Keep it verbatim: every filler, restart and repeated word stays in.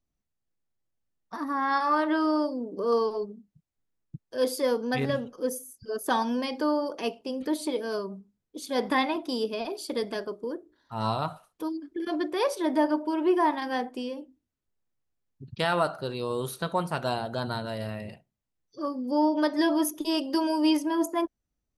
हाँ, और वो, उस फिर मतलब उस सॉन्ग में तो एक्टिंग तो श्र, अ, श्रद्धा ने की है, श्रद्धा कपूर। हाँ, तो तुम्हें पता है श्रद्धा कपूर भी गाना गाती है। क्या बात कर रही हो? उसने कौन सा गा, गाना गाया है? वो मतलब उसकी एक दो मूवीज में उसने